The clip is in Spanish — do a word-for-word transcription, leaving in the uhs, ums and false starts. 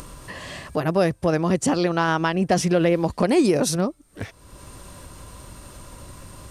Bueno, pues podemos echarle una manita si lo leemos con ellos, ¿no?